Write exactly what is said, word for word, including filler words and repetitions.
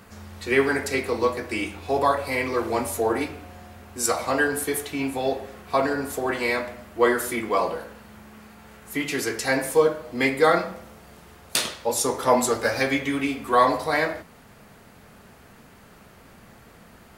Today we're going to take a look at the Hobart Handler one forty. This is a one hundred fifteen volt, one hundred forty amp wire feed welder. Features a ten foot MIG gun. Also comes with a heavy duty ground clamp.